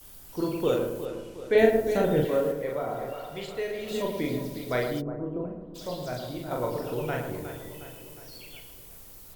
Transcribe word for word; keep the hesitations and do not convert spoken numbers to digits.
ग्रुपफोर pad सार्भेफोर एबा mystery shopping बायदि गुदुं समगान्थि हाबाफोरखौ नागिर।